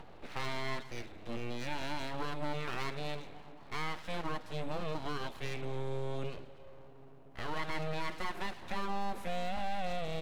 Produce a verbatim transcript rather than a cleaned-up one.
الحياة الدنيا وهم عن الآخرة هم غافلون أولم يتفكروا في